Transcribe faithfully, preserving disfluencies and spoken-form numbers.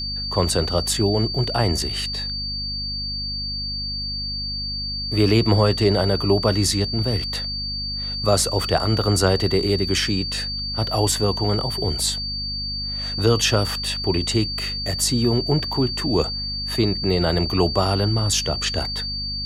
Konzentration und Einsicht. Wir leben heute in einer globalisierten Welt. Was auf der anderen Seite der Erde geschieht, hat Auswirkungen auf uns. Wirtschaft, Politik, Erziehung und Kultur finden in einem globalen Maßstab statt.